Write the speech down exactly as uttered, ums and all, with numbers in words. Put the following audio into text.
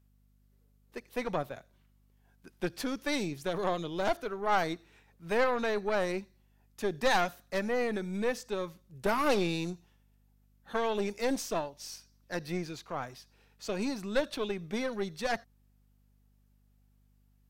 Think, think about that. The, the two thieves that were on the left or the right, they're on their way to death, and they're in the midst of dying, hurling insults at Jesus Christ. So he's literally being rejected.